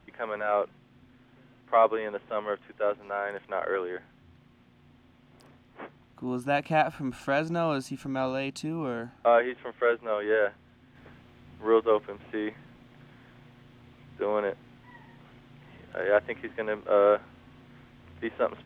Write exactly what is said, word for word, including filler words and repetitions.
be coming out probably in the summer of two thousand nine, if not earlier. Cool. Is that cat from Fresno? Is he from L A too, or? Uh, he's from Fresno, yeah. Real dope M C. Doing it. I, I think he's gonna uh, be something